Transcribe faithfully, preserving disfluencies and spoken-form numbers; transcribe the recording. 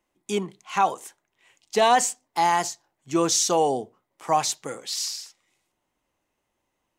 in health, just as your soul prospers.